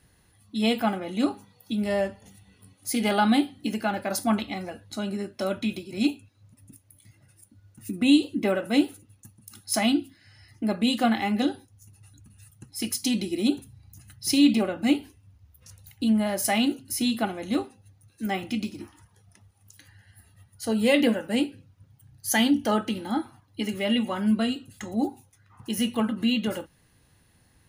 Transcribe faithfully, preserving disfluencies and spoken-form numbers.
ஏக்கான value இங்கே so இது எல்லாமே இதுக்கான கரஸ்பாண்டிங் ஆங்கிள். ஸோ இங்கே இது thirty degree B divided by sign இங்கே பிக்கான angle sixty degree C divided by இங்கே sign சிக்கான value ninety degree. So A divided by sign தேர்ட்டினா இதுக்கு value one by two is equal to be divided